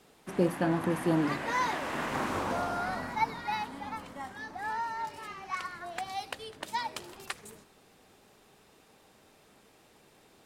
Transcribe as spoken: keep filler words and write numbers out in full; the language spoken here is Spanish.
que están ofreciendo.